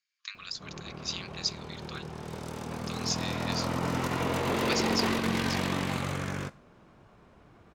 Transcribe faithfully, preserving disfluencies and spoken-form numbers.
tengo la suerte de que siempre ha sido virtual. Entonces, pues eso.